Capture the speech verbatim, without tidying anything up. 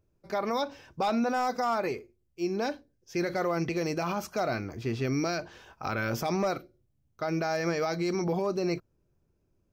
කරනවා බන්ධනාකාරයේ ඉන්න සිරකරුවන් ටික නිදහස් කරන්න. විශේෂයෙන්ම අර සම්මර් කණ්ඩායම ඒ වගේම බොහෝ දෙනෙක්